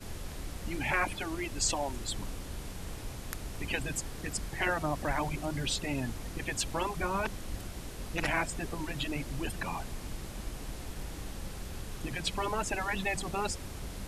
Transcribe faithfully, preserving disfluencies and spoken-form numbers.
You have to read the psalm this way. Because it's it's paramount for how we understand. If it's from God, it has to originate with God. If it's from us and originates with us,